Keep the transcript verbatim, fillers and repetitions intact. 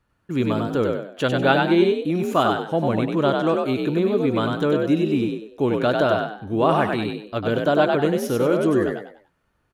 विमानतळ चंगांगे, इम्फाल हो मणिपूरांतलो एकमेव विमानतळ दिल्ली, कोलकाता, गुवाहाटी, अगरतला कडेन सरळ जोडला.